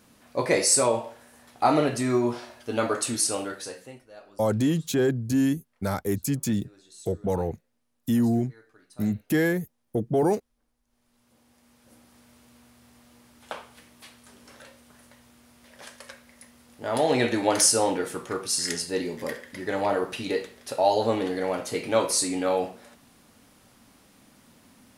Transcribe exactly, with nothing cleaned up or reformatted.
Okay, so I'm gonna do the number two cylinder because I think that was. Ọdịiche dị n'etiti ụkpụrụ iwu nke ụkpụrụ. Now I'm only going to do one cylinder for purposes of this video, but you're going to want to repeat it to all of them, and you're going to want to take notes so you know